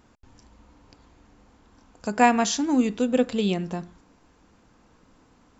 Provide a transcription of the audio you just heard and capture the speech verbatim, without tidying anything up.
какая машина у ютубера клиента